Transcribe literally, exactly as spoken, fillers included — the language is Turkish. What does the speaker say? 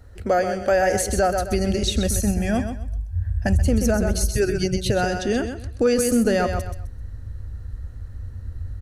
Banyo bayağı eskidi artık, benim de içime sinmiyor. Hani temiz vermek istiyorum yeni kiracıya. Boyasını da yaptım.